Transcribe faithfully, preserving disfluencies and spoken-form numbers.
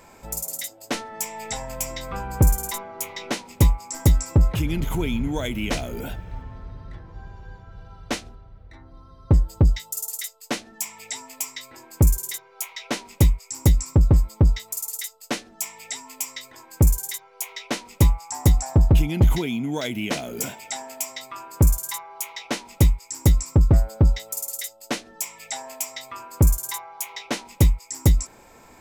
King and Queen Radio. King and Queen Radio.